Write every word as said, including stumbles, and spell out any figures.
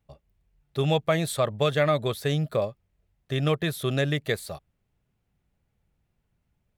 ତୁମପାଇଁ ସର୍ବଜାଣ ଗୋସେଇଁଙ୍କ, ତିନୋଟି ସୁନେଲି କେଶ ।